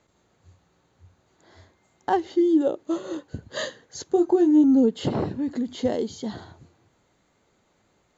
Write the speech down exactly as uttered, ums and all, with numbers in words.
афина спокойной ночи выключайся